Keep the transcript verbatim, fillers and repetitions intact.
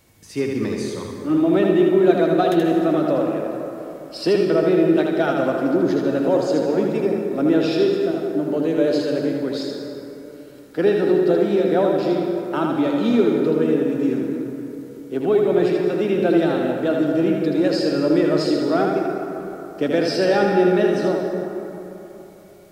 Si è dimesso. Nel momento in cui la campagna diffamatoria sembra aver intaccato la fiducia delle forze politiche, la mia scelta non poteva essere che questa. Credo tuttavia che oggi abbia io il dovere di dirvi, e voi come cittadini italiani abbiate il diritto di essere da me rassicurati, che per sei anni e mezzo